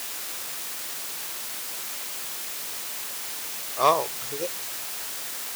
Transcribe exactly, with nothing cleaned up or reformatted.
آه، بس ده